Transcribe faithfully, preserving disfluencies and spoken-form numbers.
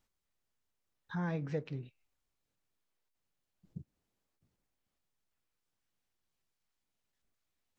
हाँ exactly exactly.